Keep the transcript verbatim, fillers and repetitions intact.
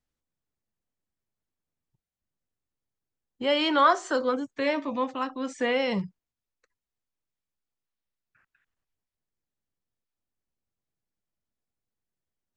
E aí, nossa, quanto tempo, bom falar com você.